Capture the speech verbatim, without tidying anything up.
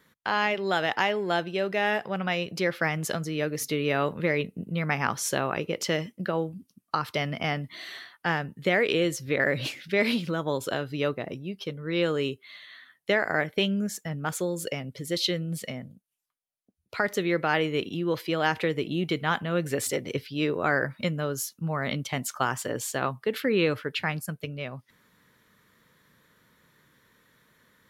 I love it. I love yoga. One of my dear friends owns a yoga studio very near my house, so I get to go often. And um, there is very, very levels of yoga. You can really, there are things and muscles and positions and parts of your body that you will feel after that you did not know existed if you are in those more intense classes. So good for you for trying something new.